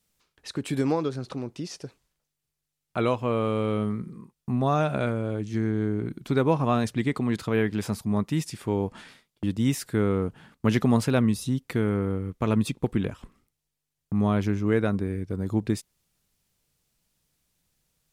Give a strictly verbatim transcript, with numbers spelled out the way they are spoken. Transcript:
Est-ce que tu demandes aux instrumentistes? Alors, euh, moi, euh, je... tout d'abord, avant d'expliquer comment je travaille avec les instrumentistes, il faut que je dise que moi, j'ai commencé la musique euh, par la musique populaire. Moi, je jouais dans des, dans des groupes de